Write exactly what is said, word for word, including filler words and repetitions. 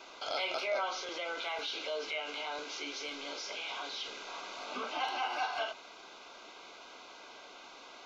And Carol says every time she goes downtown and sees him, he'll say, how's your mom?